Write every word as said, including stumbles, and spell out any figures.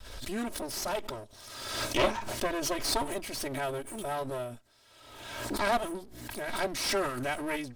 beautiful cycle. Yeah. That is like so interesting how the how the I haven't I'm sure that raised